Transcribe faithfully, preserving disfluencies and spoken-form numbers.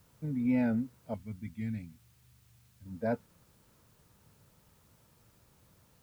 the end of the beginning, and that's